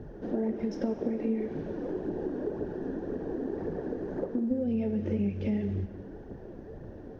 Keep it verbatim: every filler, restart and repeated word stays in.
Or I can stop right here. I'm doing everything I can.